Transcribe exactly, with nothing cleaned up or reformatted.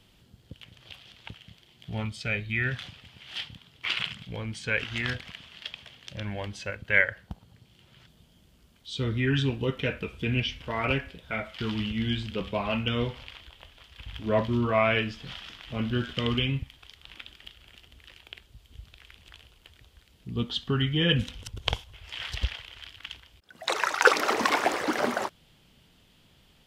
One set here, one set here, and one set there. So here's a look at the finished product after we use the Bondo rubberized undercoating. Looks pretty good.